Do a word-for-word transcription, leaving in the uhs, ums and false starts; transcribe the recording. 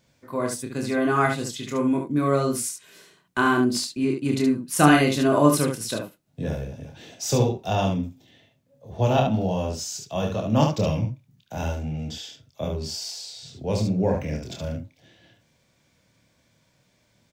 of course, because you're an artist, you draw m- murals and you, you do signage and all sorts of stuff. Yeah, yeah, yeah. So um, what happened was I got knocked down and I was, wasn't working at the time.